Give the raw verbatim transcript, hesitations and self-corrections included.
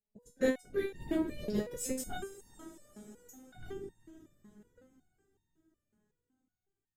Six months.